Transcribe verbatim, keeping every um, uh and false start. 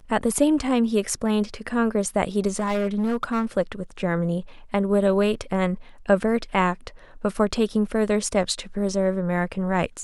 At the same time, he explained to Congress that he desired no conflict with Germany and would await an overt act before taking further steps to preserve American rights.